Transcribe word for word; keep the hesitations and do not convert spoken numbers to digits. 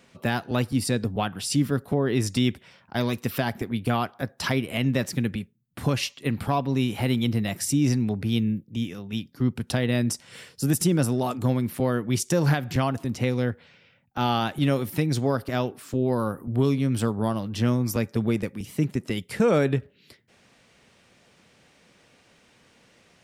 that, like you said, the wide receiver core is deep. I like the fact that we got a tight end that's going to be pushed and probably heading into next season will be in the elite group of tight ends. So this team has a lot going for it. We still have Jonathan Taylor. Uh, you know, if things work out for Williams or Ronald Jones, like the way that we think that they could,